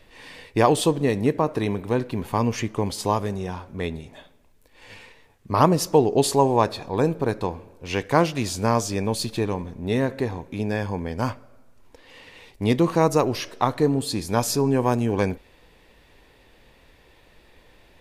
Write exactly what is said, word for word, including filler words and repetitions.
Ja osobne nepatrím k veľkým fanúšikom slávenia menín. Máme spolu oslavovať len preto, že každý z nás je nositeľom nejakého iného mena? Nedochádza už k akémusi znasilňovaniu len